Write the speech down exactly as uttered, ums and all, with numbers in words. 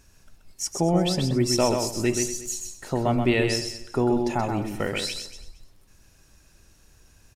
Scores and results lists Colombia's goal tally first.